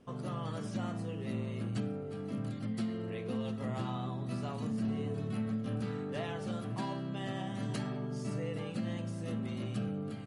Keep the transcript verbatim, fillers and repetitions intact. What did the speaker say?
On a Saturday, regular crowds I was in. There's an old man sitting next to me.